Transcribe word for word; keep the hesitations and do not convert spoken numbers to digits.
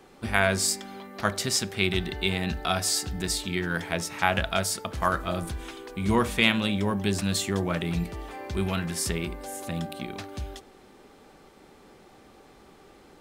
has participated in us this year, has had us a part of your family, your business, your wedding. We wanted to say thank you.